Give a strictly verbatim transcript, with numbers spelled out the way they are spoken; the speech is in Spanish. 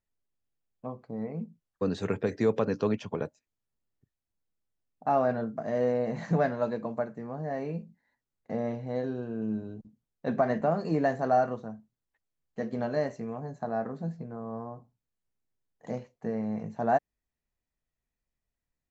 Ok. con su respectivo panetón y chocolate. Ah, bueno, el pa- eh, bueno, lo que compartimos de ahí es el, el panetón y la ensalada rusa. Que aquí no le decimos ensalada rusa, sino este, ensalada.